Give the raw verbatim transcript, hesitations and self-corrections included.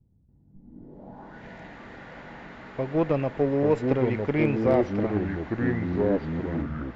Погода на полуострове Крым завтра.